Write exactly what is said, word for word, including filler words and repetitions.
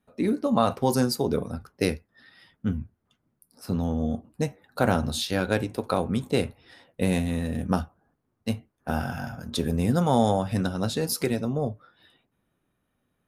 っていうと、まあ、当然そうではなくて、うん。その、ね、カラーの仕上がりとかを見て、ええ、まあ、ね、ああ、自分で言うのも変な話ですけれども